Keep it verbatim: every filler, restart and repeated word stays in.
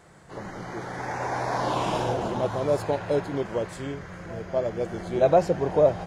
Je m'attendais à ce qu'on heurte une autre voiture, mais pas la grâce de Dieu. Là-bas, c'est pourquoi?